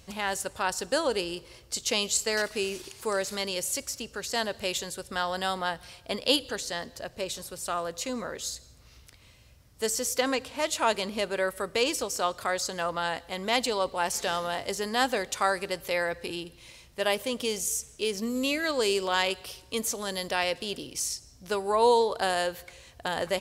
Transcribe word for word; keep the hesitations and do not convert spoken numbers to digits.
has the possibility to change therapy for as many as sixty percent of patients with melanoma and eight percent of patients with solid tumors. The systemic hedgehog inhibitor for basal cell carcinoma and medulloblastoma is another targeted therapy that I think is, is nearly like insulin and diabetes. The role of uh, the